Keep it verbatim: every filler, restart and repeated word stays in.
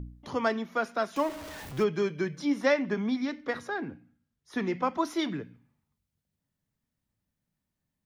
manifestation de, de, de dizaines, de milliers de personnes. Ce n'est pas possible.